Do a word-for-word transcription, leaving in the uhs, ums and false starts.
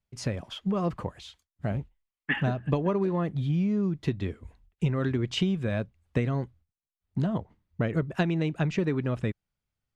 sales. Well, of course, right? Uh, but what do we want you to do in order to achieve that? They don't know, right? Or, I mean, they, I'm sure they would know if they